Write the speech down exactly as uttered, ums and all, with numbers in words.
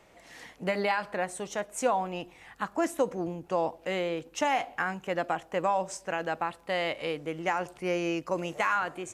delle altre associazioni. A questo punto eh, c'è anche da parte vostra, da parte eh, degli altri comitati,